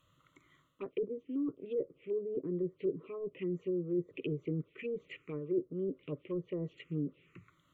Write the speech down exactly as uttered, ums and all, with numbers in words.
But it is not yet fully understood how cancer risk is increased by red meat or processed meat.